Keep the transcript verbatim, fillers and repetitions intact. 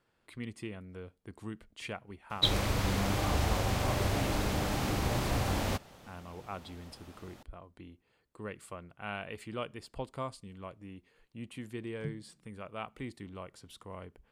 community and the, the group chat we have. And I will add you into the group. That would be great fun. Uh, if you like this podcast and you like the YouTube videos, things like that, please do like, subscribe,